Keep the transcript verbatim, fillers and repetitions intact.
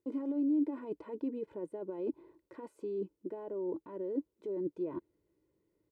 मेघालयनि गाहाय थागिबिफ्रा जाबाय खासी, गार' आरो जयन्तिया।